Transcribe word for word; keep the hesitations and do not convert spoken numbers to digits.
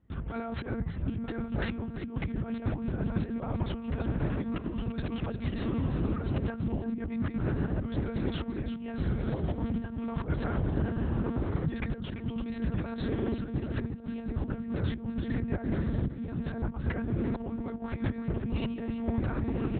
Para hacer intervención que vaya a poner a la selva amazónica en uno de nuestros países, respetando obviamente nuestras soberanías, coordinando la fuerza, desde los que dos meses atrás la Secretaría de Juramentación General, gracias a la máscara como nuevo jefe de ingeniería y montaje,